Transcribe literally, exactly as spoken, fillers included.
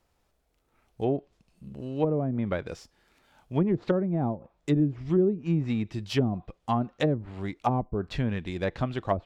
Well, what do I mean by this? When you're starting out, it is really easy to jump on every opportunity that comes across